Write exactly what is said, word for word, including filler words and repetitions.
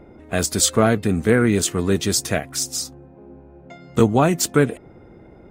as described in various religious texts. The widespread